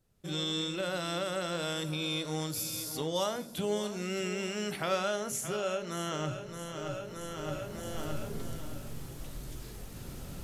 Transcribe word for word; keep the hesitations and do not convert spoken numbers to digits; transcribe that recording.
الله أسوة حسنة